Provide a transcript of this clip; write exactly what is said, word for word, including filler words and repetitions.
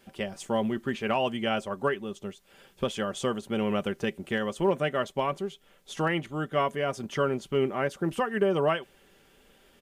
podcast from. We appreciate all of you guys, our great listeners, especially our servicemen and women out there taking care of us. We want to thank our sponsors, Strange Brew Coffee House and Churn and Spoon Ice Cream. Start your day the right way.